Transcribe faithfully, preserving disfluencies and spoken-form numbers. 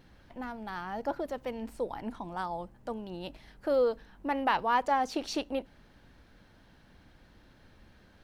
นำนะก็คือจะเป็นสวนของเราตรงนี้คือมันแบบว่าจะชิคๆนิด